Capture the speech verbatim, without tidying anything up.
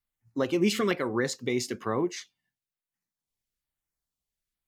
like, at least from like a risk-based approach,